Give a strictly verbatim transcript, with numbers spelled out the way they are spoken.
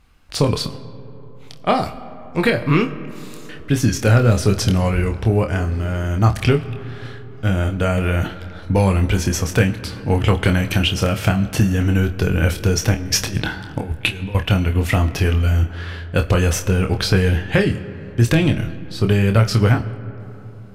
Så då så. Ah, okej. Okay. Mm. Precis, det här är alltså ett scenario på en eh, nattklubb eh, där eh, baren precis har stängt och klockan är kanske så här fem till tio minuter efter stängningstid. Och bartender går fram till eh, ett par gäster och säger: hej, vi stänger nu, så det är dags att gå hem.